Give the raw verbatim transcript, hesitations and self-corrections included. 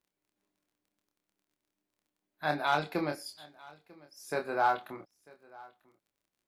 An alchemist, an alchemist, said the alchemist, said the alchemist.